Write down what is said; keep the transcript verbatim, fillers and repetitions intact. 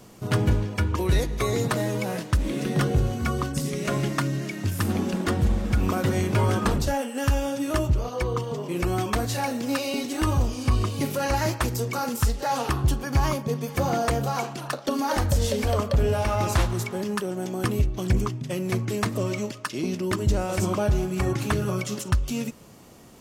My baby, you know how much I love you. You know how much I need you. If I like it to consider to be my baby forever, automatic. She no pillar. Cause I will spend all my money on you. Anything for you. She do me just. Nobody be okay or you to give you.